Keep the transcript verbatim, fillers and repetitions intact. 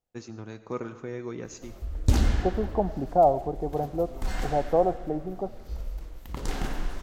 pues si no le corre el juego y así. Eso es complicado porque, por ejemplo, o sea, todos los Play cinco